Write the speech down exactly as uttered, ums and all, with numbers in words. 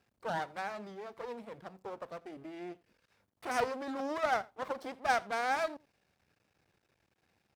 ก่อนหน้านี้ก็ยังเห็นทำตัวปกติดีใครยังไม่รู้ล่ะว่าเขาคิดแบบนั้น